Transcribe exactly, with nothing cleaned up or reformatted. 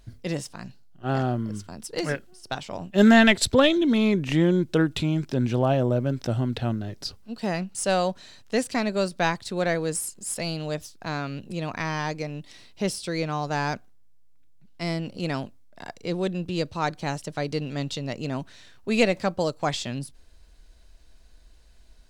It is fun. Um, yeah, it's fun. It's, it's special. And then explain to me June thirteenth and July eleventh, the Hometown Nights. Okay. So this kind of goes back to what I was saying with, um, you know, ag and history and all that. And, you know, it wouldn't be a podcast if I didn't mention that, you know, we get a couple of questions.